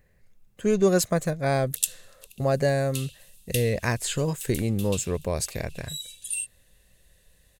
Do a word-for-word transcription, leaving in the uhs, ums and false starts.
توی دو قسمت قبل اومدم اطراف این موضوع رو باز کردم.